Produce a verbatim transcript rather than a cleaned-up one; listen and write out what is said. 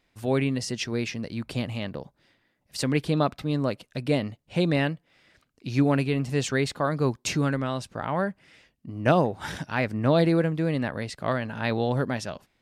avoiding a situation that you can't handle. If somebody came up to me and like, again, hey man, you want to get into this race car and go two hundred miles per hour? No, I have no idea what I'm doing in that race car and I will hurt myself.